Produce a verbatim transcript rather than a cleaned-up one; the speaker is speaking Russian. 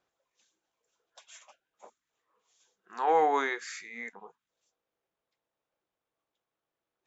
новые фильмы